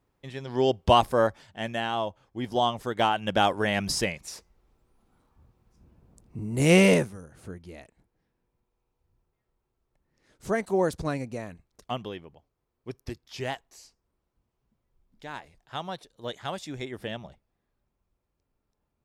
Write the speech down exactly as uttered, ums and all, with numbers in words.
changing the rule buffer, and now we've long forgotten about Rams Saints. Never forget. Frank Gore is playing again. Unbelievable. With the Jets. Guy, how much like how much do you hate your family?